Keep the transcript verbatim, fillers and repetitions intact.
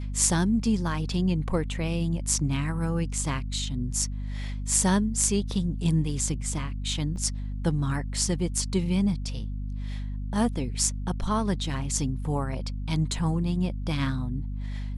some delighting in portraying its narrow exactions, some seeking in these exactions the marks of its divinity, others apologizing for it and toning it down,